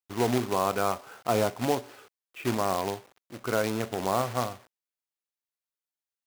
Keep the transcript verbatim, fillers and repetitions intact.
zlomu zvládá a jak moc či málo Ukrajině pomáhá?